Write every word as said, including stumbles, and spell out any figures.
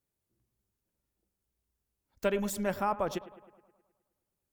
Tady musíme chápat, že